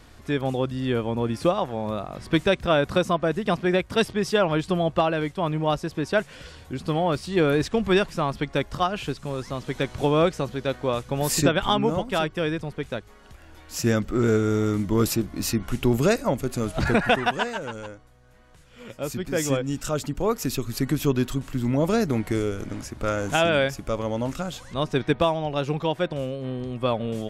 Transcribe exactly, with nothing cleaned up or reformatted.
C'était vendredi, euh, vendredi soir. Bon, un spectacle très, très sympathique, un spectacle très spécial. On va justement en parler avec toi, un humour assez spécial. Justement aussi, euh, est-ce qu'on peut dire que c'est un spectacle trash? Est-ce que c'est un spectacle provoque? C'est un spectacle quoi? Comment, si tu avais un mot non, pour caractériser ton spectacle? C'est un peu, euh, bon, c'est plutôt vrai en fait. C'est un spectacle plutôt vrai. Euh... C'est ni trash ni provoque, c'est que sur des trucs plus ou moins vrais, donc euh, donc c'est pas ah ouais, ouais. c'est pas vraiment dans le trash. Non, c'était pas vraiment dans le trash. Donc en fait, on, on va on